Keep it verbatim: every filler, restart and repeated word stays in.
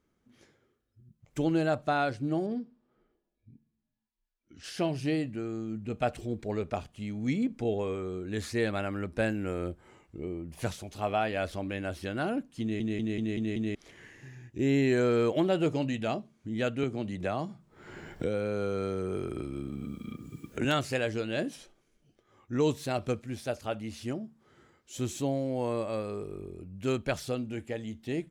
Tourner la page, non. Changer de, de patron pour le parti, oui, pour euh, laisser à Mme Le Pen euh, euh, faire son travail à l'Assemblée nationale, qui n'est, n'est, n'est, n'est, n'est, n'est. Et euh, on a deux candidats, il y a deux candidats. Euh, l'un, c'est la jeunesse, l'autre, c'est un peu plus la tradition. Ce sont euh, deux personnes de qualité.